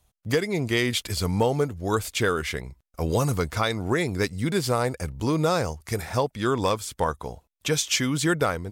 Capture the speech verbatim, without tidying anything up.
Getting engaged is a moment worth cherishing. A one-of-a-kind ring that you design at Blue Nile can help your love sparkle. Just choose your diamond